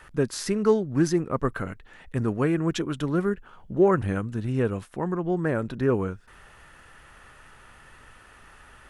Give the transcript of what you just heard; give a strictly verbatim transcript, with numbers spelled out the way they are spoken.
That single whizzing uppercut, and the way in which it was delivered, warned him that he had a formidable man to deal with.